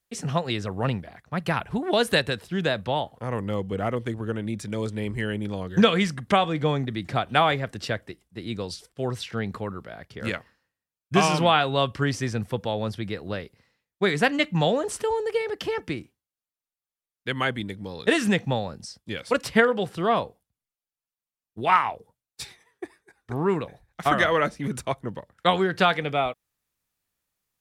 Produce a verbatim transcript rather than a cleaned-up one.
Jason Huntley is a running back. My God, who was that that threw that ball? I don't know, but I don't think we're going to need to know his name here any longer. No, he's probably going to be cut. Now I have to check the, the Eagles' fourth-string quarterback here. Yeah. This um, is why I love preseason football once we get late. Wait, is that Nick Mullins still in the game? It can't be. It might be Nick Mullins. It is Nick Mullins. Yes. What a terrible throw. Wow. Brutal. I All forgot right. what I was even talking about. Oh, we were talking about